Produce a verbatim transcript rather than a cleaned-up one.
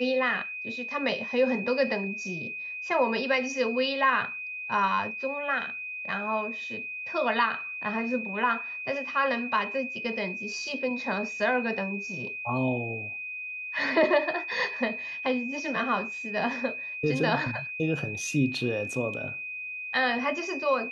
微辣，就是它每还有很多个等级，像我们一般就是微辣啊、中辣，然后是特辣，然后是不辣，但是它能把这几个等级细分成十二个等级，哦，还是就是蛮好吃的，这真的。真的很，这个很细致哎，做的。嗯，它就是做